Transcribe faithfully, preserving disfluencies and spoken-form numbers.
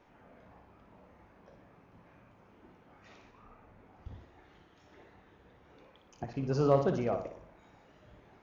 Actually, this is also G of A.